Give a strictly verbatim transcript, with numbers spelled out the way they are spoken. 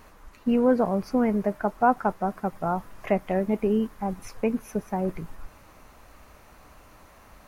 He was also in the Kappa Kappa Kappa fraternity and Sphinx Society.